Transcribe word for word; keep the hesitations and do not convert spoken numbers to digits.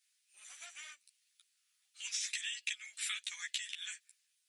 Hon skriker nog för att jag är kille.